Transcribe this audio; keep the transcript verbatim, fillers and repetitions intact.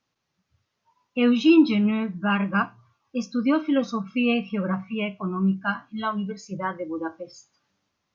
Eugene Genet Varga estudió filosofía y geografía económica en la Universidad de Budapest.